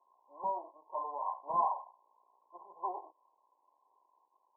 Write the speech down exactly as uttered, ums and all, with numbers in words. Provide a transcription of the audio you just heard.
Moses coming out. Now, this is the